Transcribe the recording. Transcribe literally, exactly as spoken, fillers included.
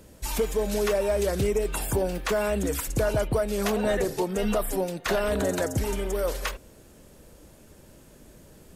Pepo muyayaya nire kufonkane futala kwani huna rebo memba fonkane na pini well